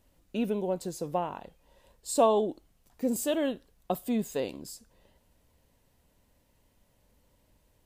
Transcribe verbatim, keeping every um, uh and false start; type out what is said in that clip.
even going to survive? So consider a few things.